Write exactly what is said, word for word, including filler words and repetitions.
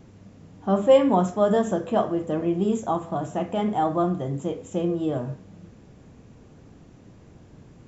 her fame was further secured with the release of her second album the same year